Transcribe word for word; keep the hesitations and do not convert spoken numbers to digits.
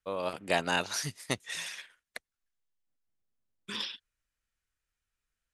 o ganar.